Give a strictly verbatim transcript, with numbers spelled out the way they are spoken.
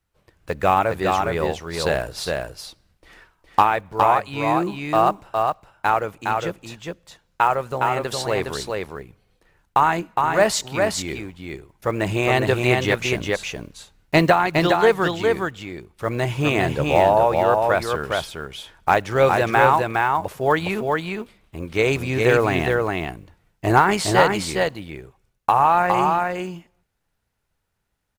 The God of, the God Israel, of Israel says, says, I brought, I brought you, you up, up out of Egypt, out of, Egypt, out of the land, of, of, the slavery. land of slavery. I, I rescued, rescued you, you from the hand, from the, of, hand the of the Egyptians. And I and delivered, I delivered you, you from the hand, from the hand of, all of all your oppressors. Your oppressors. I drove, I them, drove out them out before you, before you and gave, you, gave their, you land. their land. And I said, and I to, you, said to you, I, I